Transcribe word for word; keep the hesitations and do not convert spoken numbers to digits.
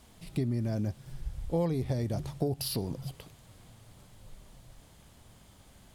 vihkiminen oli heidät kutsunut.